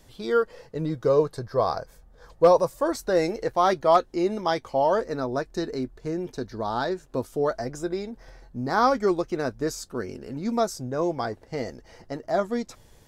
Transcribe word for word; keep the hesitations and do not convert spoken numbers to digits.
here and you go to drive. Well, the first thing, if I got in my car and elected a pin to drive before exiting, now you're looking at this screen and you must know my pin. And every time